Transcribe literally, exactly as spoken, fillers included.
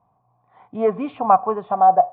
E existe uma coisa chamada